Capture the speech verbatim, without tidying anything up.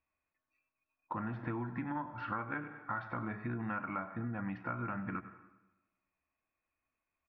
Con este último, Schroeder ha establecido una relación de amistad durante los